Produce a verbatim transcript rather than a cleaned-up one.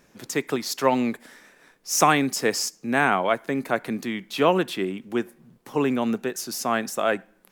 particularly strong scientist now, I think I can do geology with pulling on the bits of science that I